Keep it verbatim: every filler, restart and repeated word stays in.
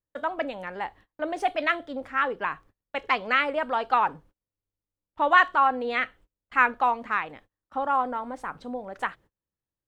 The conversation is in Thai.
จะต้องเป็นอย่างนั้นแหละแล้วไม่ใช่ไปนั่งกินข้าวอีกล่ะไปแต่งหน้าให้เรียบร้อยก่อนเพราะว่าตอนนี้ทางกองถ่ายเนี่ยเขารอน้องมาสามชั่วโมงแล้วจ้ะ